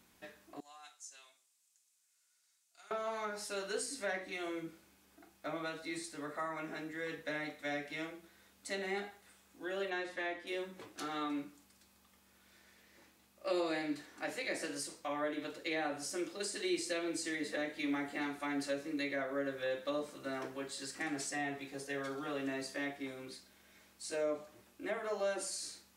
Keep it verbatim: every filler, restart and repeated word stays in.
a lot, so. Uh, so this vacuum I'm about to use the Riccar one hundred bagged vacuum, ten amp, really nice vacuum. Um, oh, and I think I said this already, but the, yeah, the Simplicity seven series vacuum I can't find, so I think they got rid of it, both of them, which is kind of sad because they were really nice vacuums. So, nevertheless,